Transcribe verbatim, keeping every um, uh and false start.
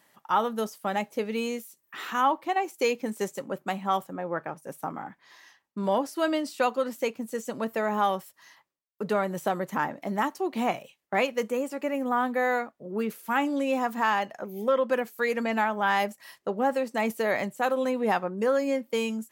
all of those fun activities, how can I stay consistent with my health and my workouts this summer? Most women struggle to stay consistent with their health during the summertime, and that's okay, right? The days are getting longer. We finally have had a little bit of freedom in our lives. The weather's nicer, and suddenly we have a million things